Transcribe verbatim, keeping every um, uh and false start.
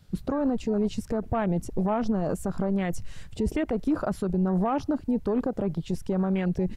Устроена человеческая память, важно сохранять. В числе таких особенно важных не только трагические моменты.